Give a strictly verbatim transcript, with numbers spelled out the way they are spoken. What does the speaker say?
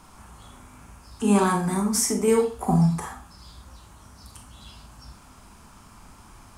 e ela não se deu conta.